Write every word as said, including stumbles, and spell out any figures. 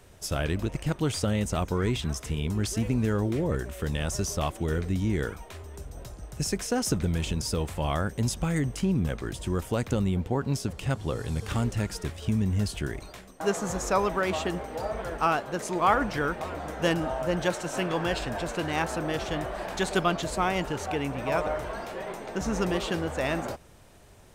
Sided with the Kepler Science Operations team receiving their award for NASA Software of the Year. The success of the mission so far inspired team members to reflect on the importance of Kepler in the context of human history. This is a celebration uh, that's larger than, than just a single mission, just a NASA mission, just a bunch of scientists getting together. This is a mission that's